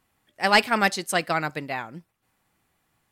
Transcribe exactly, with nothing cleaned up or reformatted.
I like how much it's like gone up and down.